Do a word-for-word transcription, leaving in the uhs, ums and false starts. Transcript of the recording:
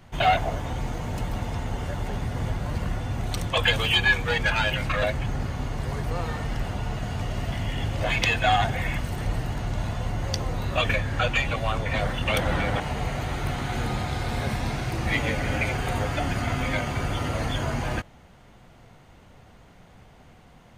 Okay, but you didn't bring the hydrant, correct? We did not. Okay, I think the one we have is better than the